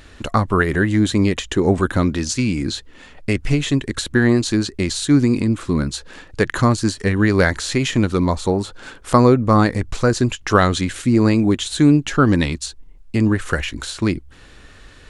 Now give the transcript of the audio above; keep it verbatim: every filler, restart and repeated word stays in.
operator using it to overcome disease, a patient experiences a soothing influence that causes a relaxation of the muscles, followed by a pleasant, drowsy feeling which soon terminates in refreshing sleep.